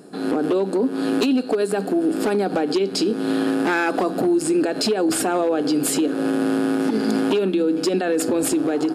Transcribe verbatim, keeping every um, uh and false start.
wadogo ili kuweza kufanya bajeti uh, kwa kuzingatia usawa wa jinsia. Hiyo ndio gender responsive budget.